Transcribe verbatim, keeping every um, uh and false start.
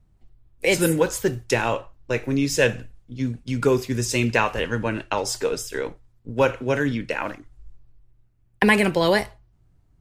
It's, so then what's the doubt? Like when you said you, you go through the same doubt that everyone else goes through, what what are you doubting? Am I going to blow it?